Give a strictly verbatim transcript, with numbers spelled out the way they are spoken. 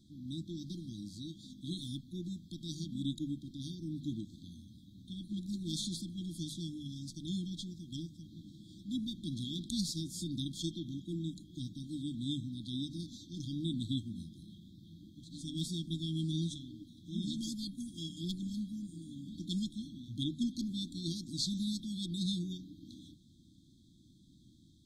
नहीं तो अदरवाइज ये आपको भी पता है, मेरे को भी पता है और उनको भी पता है कि आप लगता है राष्ट्रीय स्तर पर जो फैसला हुआ है इसका नहीं होना चाहिए था, गलत था। नहीं, मैं पंजाब के संदर्भ से तो बिल्कुल नहीं कहता कि ये नहीं होना चाहिए था और हमने नहीं होना था, समय से अपने काम में नहीं चाहिए। ये बात आपको आलाकमान को तो कन्वे की, बिल्कुल कन्वे की है, इसीलिए तो ये नहीं हुआ।